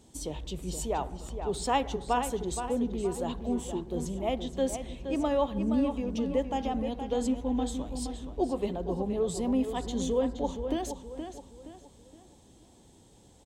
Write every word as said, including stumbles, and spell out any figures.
Artificial. O site passa a disponibilizar consultas inéditas e maior nível de detalhamento das informações. O governador Romeu Zema enfatizou a importância